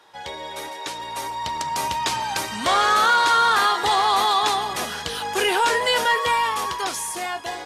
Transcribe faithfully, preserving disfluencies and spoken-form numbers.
Мамо, пригорни мене до себе.